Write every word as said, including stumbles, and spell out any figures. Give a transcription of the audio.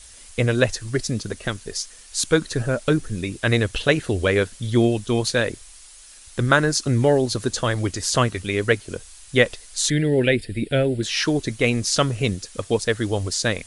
in a letter written to the Countess, spoke to her openly and in a playful way of your daughter. The manners and morals of the time were decidedly irregular, yet sooner or later the Earl was sure to gain some hint of what everyone was saying.